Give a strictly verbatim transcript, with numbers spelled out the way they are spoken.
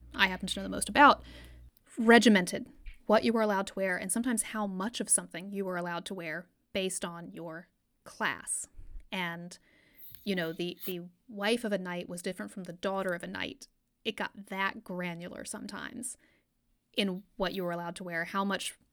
I happen to know the most about, regimented what you were allowed to wear and sometimes how much of something you were allowed to wear based on your class. And, you know, the, the wife of a knight was different from the daughter of a knight. It got that granular sometimes in what you were allowed to wear, how much